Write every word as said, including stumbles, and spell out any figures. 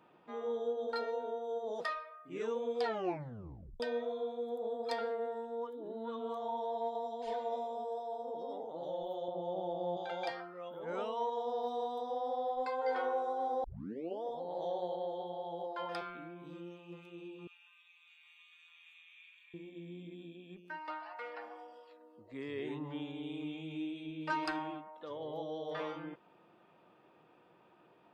geniton